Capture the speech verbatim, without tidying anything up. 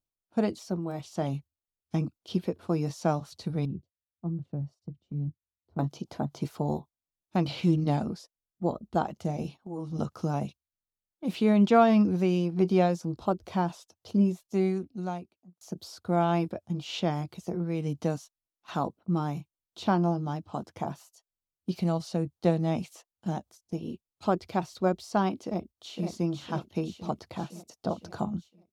put it somewhere safe and keep it for yourself to read on the first of June twenty twenty-four. And who knows what that day will look like. If you're enjoying the videos and podcast, please do like and subscribe and share, because it really does help my channel and my podcast. You can also donate at the podcast website at choosing happy podcast dot com.